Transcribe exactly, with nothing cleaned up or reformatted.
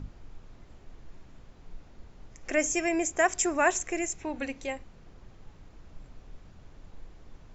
красивые места в чувашской республике